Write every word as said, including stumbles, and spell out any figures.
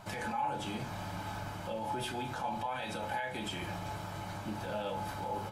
technology, uh, which we combine the package uh,